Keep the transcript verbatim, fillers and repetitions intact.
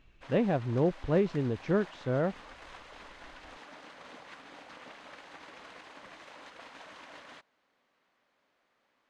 They have no place in the church, sir.